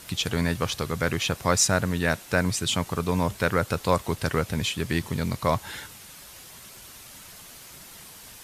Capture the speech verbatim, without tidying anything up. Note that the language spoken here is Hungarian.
kicserélni egy vastagabb, erősebb hajszálra, ugye természetesen akkor a donor területen, tarkó területen is ugye vékonyodnak a